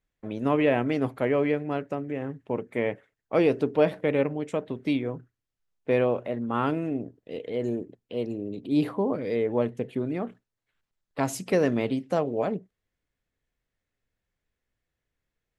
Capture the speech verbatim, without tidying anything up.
mi novia y a mí nos cayó bien mal también, porque, oye, tú puedes querer mucho a tu tío, pero el man, e- el, el hijo, eh, Walter junior, casi que demerita a Walt.